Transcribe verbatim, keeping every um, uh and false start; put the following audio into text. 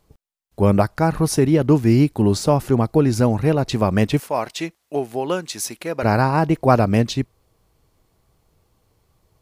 Quando a carroceria do veículo sofre uma colisão relativamente forte, o volante se quebrará adequadamente